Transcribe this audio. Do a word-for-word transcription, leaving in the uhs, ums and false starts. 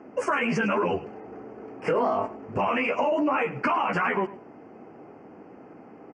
Freddy's in the room. Cool. Bonnie, oh my God, I will...